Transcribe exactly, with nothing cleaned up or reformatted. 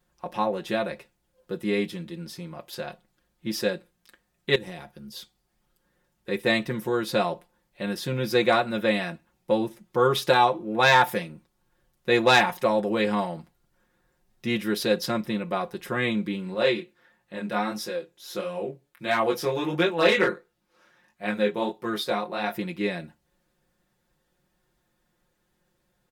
apologetic, but the agent didn't seem upset. He said, "It happens." They thanked him for his help, and as soon as they got in the van, both burst out laughing. They laughed all the way home. Deidre said something about the train being late, and Don said, "So, now it's a little bit later." And they both burst out laughing again.